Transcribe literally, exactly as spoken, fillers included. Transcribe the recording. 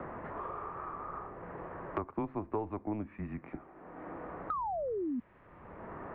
А кто создал законы физики?